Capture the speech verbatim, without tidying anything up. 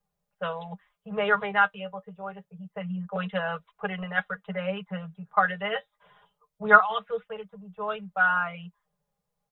So he may or may not be able to join us, but he said he's going to put in an effort today to be part of this. We are also slated to be joined by